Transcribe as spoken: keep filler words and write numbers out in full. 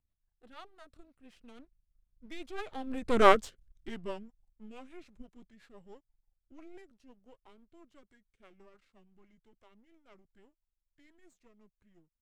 রামনাথন কৃষ্ণন, বিজয় অমৃতরাজ এবং মহেশ ভূপতি সহ উল্লেখযোগ্য আন্তর্জাতিক খেলোয়াড় সম্বলিত তামিলনাড়ুতেও টেনিস জনপ্রিয়।